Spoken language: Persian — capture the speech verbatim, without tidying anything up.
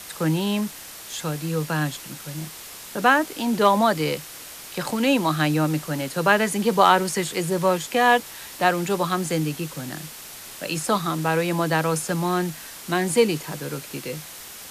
کنیم شادی و وجد میکنه. و بعد این داماده که خونه مهیا میکنه تا بعد از اینکه با عروسش ازدواج کرد در اونجا با هم زندگی کنن. و عیسی هم برای ما در آسمان منزلی تدارک دیده.